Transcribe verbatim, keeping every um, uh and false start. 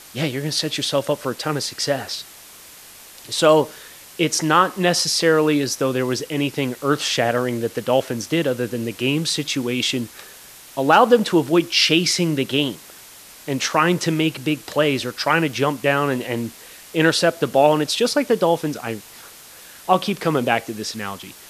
yeah, you're going to set yourself up for a ton of success. So it's not necessarily as though there was anything earth-shattering that the Dolphins did other than the game situation allowed them to avoid chasing the game and trying to make big plays or trying to jump down and, and intercept the ball. And it's just like the Dolphins. I, I'll keep coming back to this analogy.